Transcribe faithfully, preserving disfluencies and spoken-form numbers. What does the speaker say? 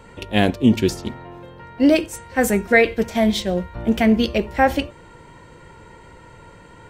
and interesting. Lix has a great potential and can be a perfect